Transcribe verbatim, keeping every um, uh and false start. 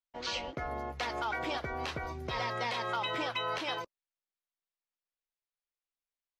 That's a pimp. That, that's a pimp, pimp.